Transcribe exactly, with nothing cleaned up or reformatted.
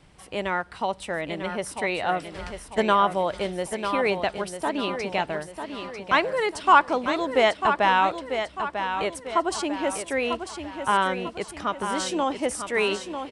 in our culture and in, in the history of the, history the novel of in this period that we're studying together. I'm going to talk a little bit about, little bit about its publishing history, its, publishing history um, its compositional um, history,